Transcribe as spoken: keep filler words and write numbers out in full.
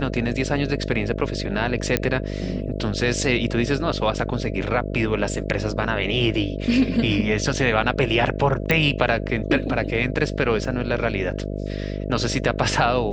tienes diez años de experiencia profesional, etcétera. Entonces, eh, y tú dices, no, eso vas a conseguir rápido, las empresas van a venir y, y eso se van a pelear por ti para que, entre- para que entres, pero esa no es la realidad. No sé si te ha pasado